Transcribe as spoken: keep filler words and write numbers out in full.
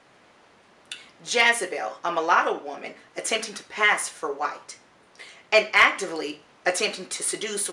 Jezebel, a mulatto woman attempting to pass for white and actively attempting to seduce